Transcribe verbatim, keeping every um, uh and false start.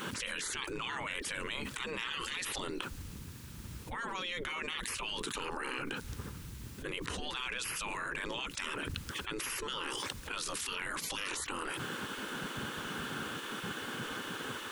There's Norway to me, and now Iceland. Where will you go next, old comrade? And he pulled out his sword and looked at it, and smiled as the fire flashed on it.